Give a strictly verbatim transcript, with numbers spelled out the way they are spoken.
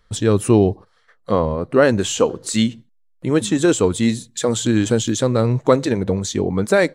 是要做呃 Duran 的手机，因为其实这个手机像是算是相当关键的一个东西。我们在